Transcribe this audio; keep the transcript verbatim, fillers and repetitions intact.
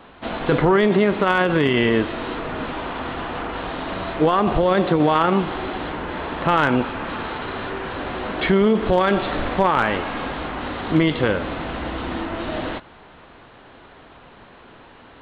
The printing size is one point one times two point five meter.